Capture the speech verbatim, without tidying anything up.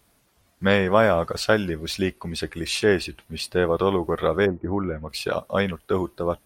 Me ei vaja aga sallivusliikumise klišeesid, mis teevad olukorra veelgi hullemaks ja ainult õhutavad.